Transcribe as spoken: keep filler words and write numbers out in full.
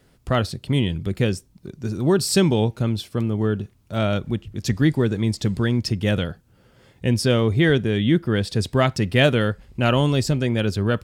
Protestant communion, because the, the word symbol comes from the word, uh, which it's a Greek word that means to bring together. And so here the Eucharist has brought together not only something that is a rep-